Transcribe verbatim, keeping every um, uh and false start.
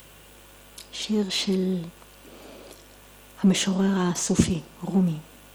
שיר של המשורר הסופי, רומי.